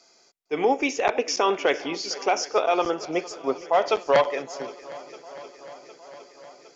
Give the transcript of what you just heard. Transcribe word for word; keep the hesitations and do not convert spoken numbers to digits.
The movie's epic soundtrack uses classical elements mixed with parts of rock and synth.